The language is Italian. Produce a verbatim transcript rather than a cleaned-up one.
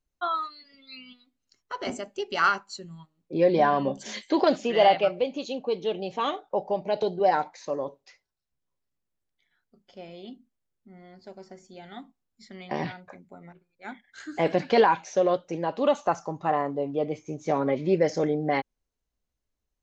Mm, vabbè, se a te piacciono. Io li Mm, amo. ci Tu nessun considera che problema. venticinque giorni fa ho comprato due axolot. Ok. Mm, non so cosa siano. Sono ignorante Ecco. un po' in materia. È perché l'axolot in natura sta scomparendo, è in via di estinzione, vive solo in me.